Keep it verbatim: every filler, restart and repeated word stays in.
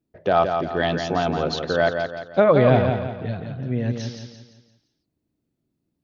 off the Grand Slam list, correct? Oh yeah, yeah. yeah. I mean, it's